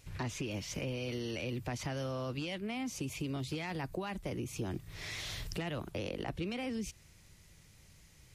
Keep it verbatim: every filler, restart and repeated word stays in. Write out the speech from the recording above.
Así es, el, el pasado viernes hicimos ya la cuarta edición. Claro, eh, la primera edición